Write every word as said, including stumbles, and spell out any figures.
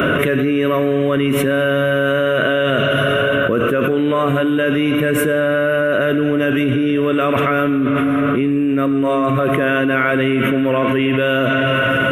كثيرا ونساء واتقوا الله الذي تساءلون به والأرحام إن الله كان عليكم رقيبا.